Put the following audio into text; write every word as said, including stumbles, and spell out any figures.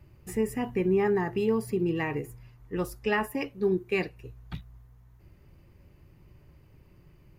La francesa tenía navíos similares, los clase Dunkerque.